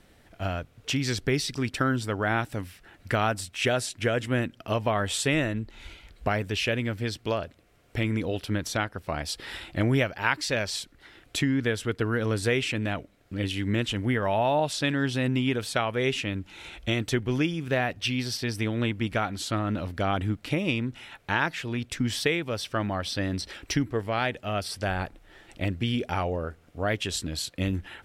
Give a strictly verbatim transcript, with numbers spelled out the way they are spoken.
Uh, Jesus basically turns the wrath of God's just judgment of our sin by the shedding of his blood, paying the ultimate sacrifice. And we have access to this with the realization that, as you mentioned, we are all sinners in need of salvation, and to believe that Jesus is the only begotten Son of God who came actually to save us from our sins, to provide us that and be our righteousness. In